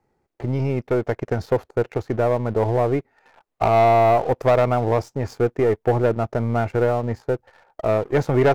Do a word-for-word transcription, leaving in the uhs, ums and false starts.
knihy, to je taký ten software, čo si dávame do hlavy a otvára nám vlastne svety aj pohľad na ten náš reálny svet. Ja som